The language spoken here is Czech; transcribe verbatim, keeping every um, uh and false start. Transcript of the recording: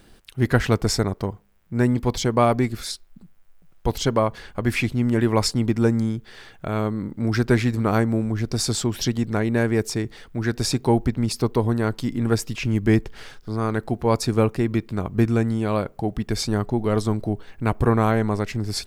Vykašlete se na to. Není potřeba, aby, potřeba, aby všichni měli vlastní bydlení, můžete žít v nájmu, můžete se soustředit na jiné věci, můžete si koupit místo toho nějaký investiční byt, to znamená nekupovat si velký byt na bydlení, ale koupíte si nějakou garzonku na pronájem a začnete si